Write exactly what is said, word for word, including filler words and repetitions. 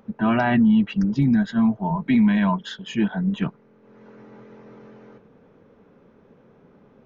德莱尼平静的生活并没有持续很久。